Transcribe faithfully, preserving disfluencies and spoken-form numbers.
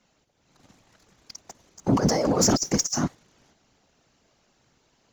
угадай возраст певца